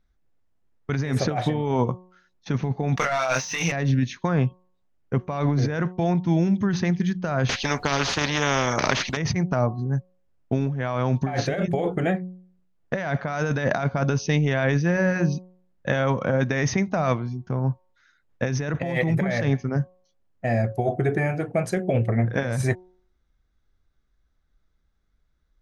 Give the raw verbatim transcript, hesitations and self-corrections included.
Por exemplo, Essa se eu taxa. for, se eu for comprar cem reais de Bitcoin, eu pago zero vírgula um por cento de taxa, que no caso seria, acho que dez centavos, né? Um real é um por cento. Ah, então é pouco, né? É, a cada, de- a cada cem reais é, é, é dez centavos, então é É, então é, zero vírgula um por cento, né? é pouco dependendo do quanto você compra, né? Se É. você